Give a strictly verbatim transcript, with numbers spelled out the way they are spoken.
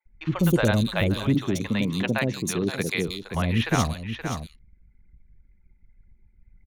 Refund തരാൻ കൈക്കൂലി ചോദിക്കുന്ന ഇൻകം ടാക്സ് ഉദ്യോഗസ്ഥരൊക്കെ മനുഷ്യരാണ്.